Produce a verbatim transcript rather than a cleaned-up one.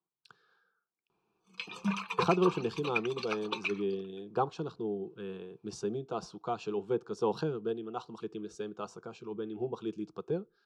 אחד הדברים שאני הכי מאמין בהם זה גם כשאנחנו אה, מסיימים תעסוקה של עובד כזה או אחר, בין אם אנחנו מחליטים לסיים את העסקה שלו, בין אם הוא מחליט להתפטר,